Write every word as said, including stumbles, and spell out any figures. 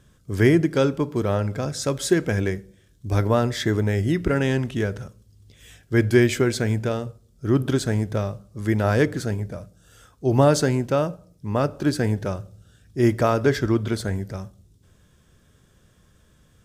वेद कल्प पुराण का सबसे पहले भगवान शिव ने ही प्रणयन किया था। विद्वेश्वर संहिता, रुद्र संहिता, विनायक संहिता, उमा संहिता, मातृ संहिता, एकादश रुद्र संहिता।